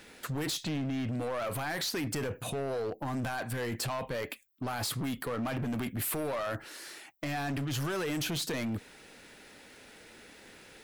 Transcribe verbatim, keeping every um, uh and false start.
Which do you need more of? I actually did a poll on that very topic last week, or it might have been the week before, and it was really interesting.